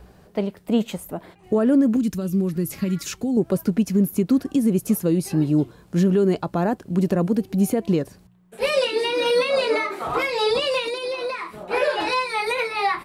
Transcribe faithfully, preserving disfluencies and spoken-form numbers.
электричество. У Алены будет возможность ходить в школу, поступить в институт и завести свою семью. Вживленный аппарат будет работать пятьдесят лет.